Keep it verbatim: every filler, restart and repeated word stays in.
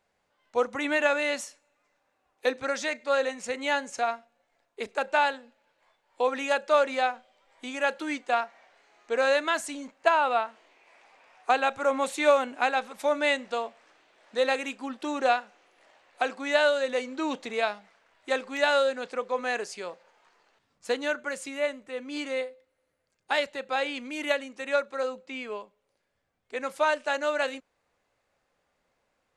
Por primera vez, el proyecto de la enseñanza estatal, obligatoria y gratuita, pero además instaba a la promoción, al fomento de la agricultura, al cuidado de la industria y al cuidado de nuestro comercio. Señor presidente, mire a este país, mire al interior productivo, que nos faltan obras de